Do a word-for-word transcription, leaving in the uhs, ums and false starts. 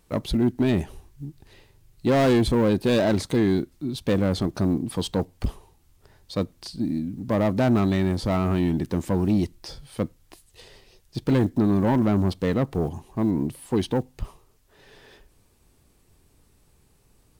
absolut med. Jag är ju så att jag älskar ju spelare som kan få stopp. Så att bara av den anledningen så är han ju en liten favorit. För att det spelar inte någon roll vem han spelar på. Han får ju stopp.